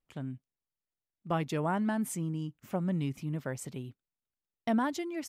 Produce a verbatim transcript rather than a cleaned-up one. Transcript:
By Joanne Mancini from Maynooth University. Imagine you're